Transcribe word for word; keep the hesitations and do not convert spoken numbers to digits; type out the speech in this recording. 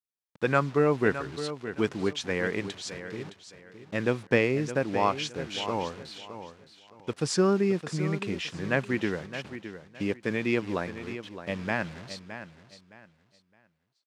the number of rivers with which they are intersected, and of bays that wash their shores, the facility of communication in every direction, the affinity of language and manners,